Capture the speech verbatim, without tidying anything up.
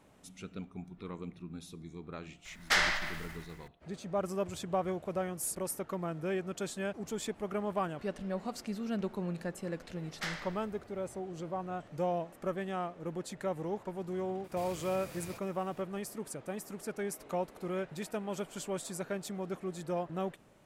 Sprzętem komputerowym trudno jest sobie wyobrazić zdobycie dobrego zawodu. Dzieci bardzo dobrze się bawią, układając proste komendy, jednocześnie uczą się programowania. Piotr Miałchowski z Urzędu Komunikacji Elektronicznej. Komendy, które są używane do wprawienia robocika w ruch, powodują to, że jest wykonywana pewna instrukcja. Ta instrukcja to jest kod, który gdzieś tam może w przyszłości zachęci młodych ludzi do nauki.